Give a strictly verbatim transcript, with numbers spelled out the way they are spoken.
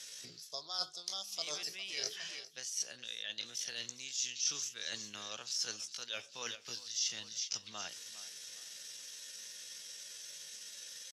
فما ما فرق كثير. بس انه يعني مثلا نيجي نشوف بانه راسل طلع بول بوزيشن، طب ماي